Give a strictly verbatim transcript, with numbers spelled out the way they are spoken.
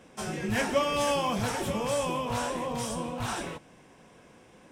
نگاه تو